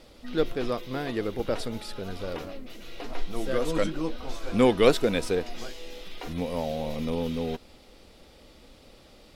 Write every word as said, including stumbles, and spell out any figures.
Là, présentement, il n'y avait pas personne qui se connaissait avant. Nos, gars se, con... nos gars se connaissaient. Ouais. On, nos, nos...